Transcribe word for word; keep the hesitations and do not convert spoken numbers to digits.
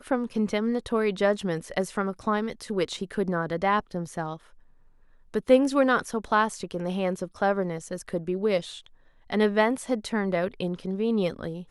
from condemnatory judgments as from a climate to which he could not adapt himself. But things were not so plastic in the hands of cleverness as could be wished, and events had turned out inconveniently.